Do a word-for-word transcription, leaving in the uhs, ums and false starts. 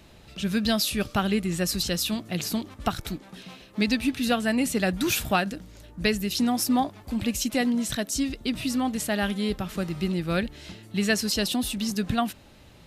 Je veux bien sûr parler des associations, elles sont partout. Mais depuis plusieurs années, c'est la douche froide. Baisse des financements, complexité administrative, épuisement des salariés et parfois des bénévoles. Les associations subissent de plein